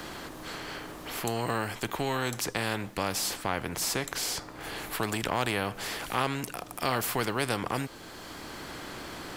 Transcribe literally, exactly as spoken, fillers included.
for the chords and bus five and six for lead audio, um, or for the rhythm. I'm